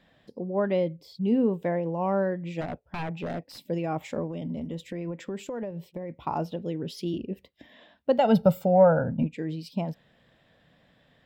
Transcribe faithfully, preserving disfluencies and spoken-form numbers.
awarded new, very large uh, projects for the offshore wind industry, which were sort of very positively received. But that was before New Jersey's Kansas.